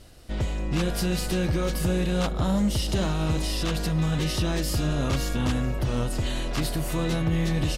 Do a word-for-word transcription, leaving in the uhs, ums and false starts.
Jetzt ist der Gott wieder am Start. Streich dir mal die Scheiße aus deinem Part. Siehst du voller Müdigkeit.